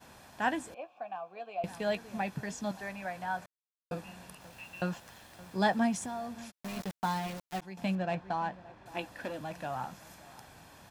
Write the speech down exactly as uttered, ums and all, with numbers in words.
that is it for now, really. I feel like my personal journey right now is of let myself redefine everything that I thought I couldn't let go of.